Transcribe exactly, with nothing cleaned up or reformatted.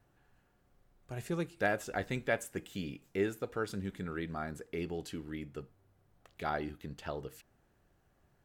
But I feel like that's. I think that's the key. Is the person who can read minds able to read the guy who can tell the future?